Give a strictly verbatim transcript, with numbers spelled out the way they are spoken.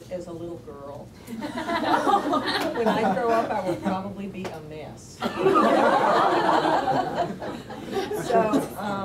As a little girl. When I grow up, I will probably be a mess. So, um,